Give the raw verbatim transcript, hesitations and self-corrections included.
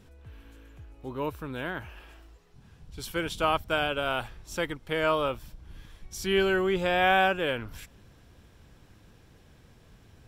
we'll go from there. Just finished off that uh, second pail of sealer we had, and